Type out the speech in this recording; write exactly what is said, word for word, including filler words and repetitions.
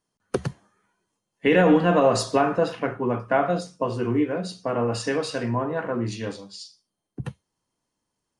Era una de les plantes recol·lectades pels druides per a les seves cerimònies religioses.